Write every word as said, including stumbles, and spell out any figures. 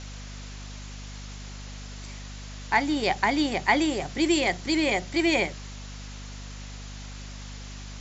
але але але привет привет привет